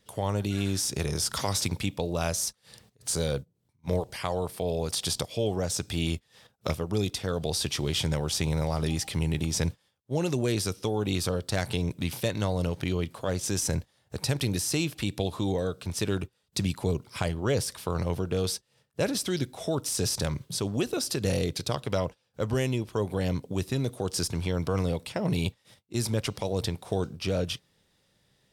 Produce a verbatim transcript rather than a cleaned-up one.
quantities. It is costing people less. It's a more powerful. It's just a whole recipe of a really terrible situation that we're seeing in a lot of these communities. And one of the ways authorities are attacking the fentanyl and opioid crisis and attempting to save people who are considered to be, quote, high risk for an overdose, that is through the court system. So with us today to talk about a brand new program within the court system here in Bernalillo County is Metropolitan Court Judge